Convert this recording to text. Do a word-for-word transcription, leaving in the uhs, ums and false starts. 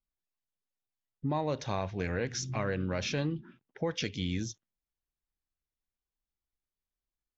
Molotov lyrics are in Russian, Portuguese,